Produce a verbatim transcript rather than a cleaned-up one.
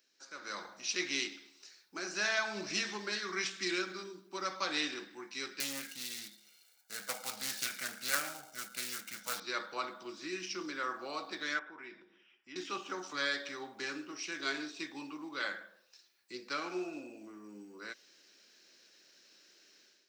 Cascavel. E cheguei. Mas é um vivo meio respirando por aparelho, porque eu tenho que, é, para poder ser campeão, eu tenho que fazer a pole position, melhor volta e ganhar a corrida. Isso o seu Fleck, o Bento, chegar em segundo lugar. Então,